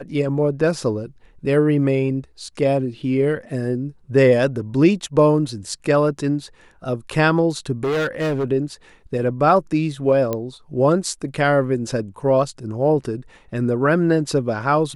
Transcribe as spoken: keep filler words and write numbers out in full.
yet more desolate. There remained scattered here and there the bleached bones and skeletons of camels to bear evidence that about these wells once the caravans had crossed and halted, and the remnants of a house